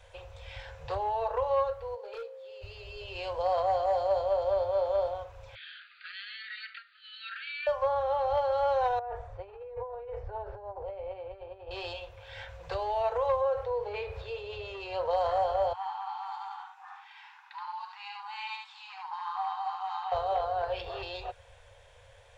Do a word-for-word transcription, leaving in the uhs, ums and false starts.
до роду летіла, перетворила сивої зозулей, до роду летіла, туди летіла.